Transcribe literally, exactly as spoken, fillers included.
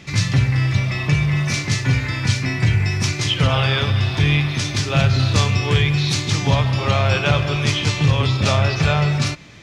Triumph last some weeks to walk right out beneath your floor stars out.